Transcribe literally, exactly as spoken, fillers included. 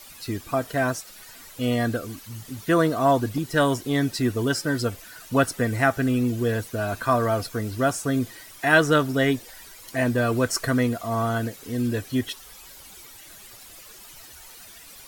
to podcast and filling all the details into the listeners of what's been happening with uh, Colorado Springs Wrestling as of late, and uh, what's coming on in the future.